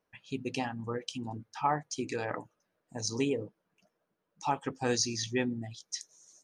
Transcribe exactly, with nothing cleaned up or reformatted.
he began working on "Party Girl" as Leo, Parker Posey's roommate.